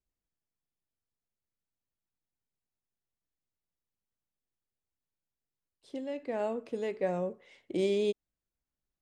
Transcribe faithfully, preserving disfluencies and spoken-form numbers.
Que legal, que legal.